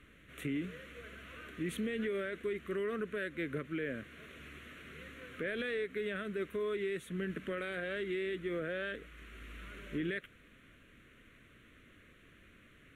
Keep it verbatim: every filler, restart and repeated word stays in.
थी। इसमें जो है कोई करोड़ों रुपए के घपले हैं। पहले एक यहाँ देखो ये सीमेंट पड़ा है, ये जो है इलेक्ट